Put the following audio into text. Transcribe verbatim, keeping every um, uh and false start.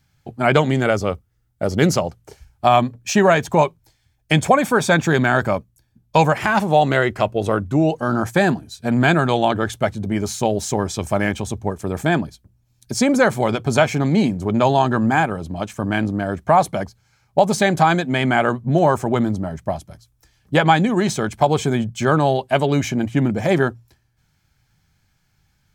And I don't mean that as a as an insult. Um, she writes, quote, in twenty-first century America, over half of all married couples are dual-earner families, and men are no longer expected to be the sole source of financial support for their families. It seems, therefore, that possession of means would no longer matter as much for men's marriage prospects, while at the same time it may matter more for women's marriage prospects. Yet my new research, published in the journal Evolution and Human Behavior,